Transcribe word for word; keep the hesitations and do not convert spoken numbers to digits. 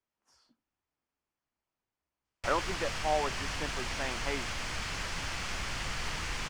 I don't think that Paul was just simply saying, hey,